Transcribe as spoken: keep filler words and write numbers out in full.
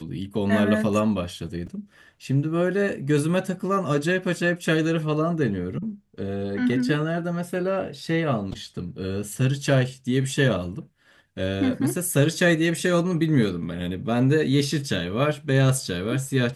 İlk onlarla Evet. falan başladıydım. Şimdi böyle gözüme takılan acayip acayip çayları falan deniyorum. Ee, Hı hı. geçenlerde mesela şey almıştım. Ee, sarı çay diye bir şey aldım. Hı Ee, hı. mesela sarı çay diye bir şey olduğunu bilmiyordum ben. Yani bende yeşil çay var, beyaz çay var, siyah